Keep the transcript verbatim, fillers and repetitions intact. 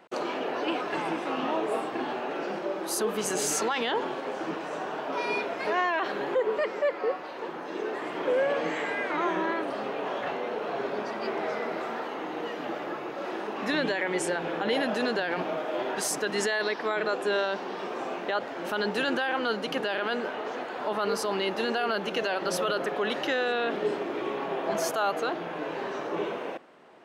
Zo vieze slangen. Ah. Dunne darm is dat. Alleen een dunne darm. Dus dat is eigenlijk waar dat... Uh, ja, van een dunne darm naar de dikke darm. Of andersom, nee, dunne darm naar de dikke darm. Dat is waar dat de koliek uh, ontstaat. Hè.